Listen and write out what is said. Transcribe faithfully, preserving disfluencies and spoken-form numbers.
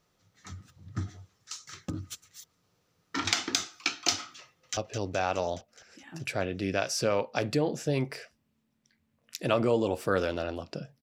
Uphill battle yeah. to try to do that. So I don't think, and I'll go a little further and then I'd love to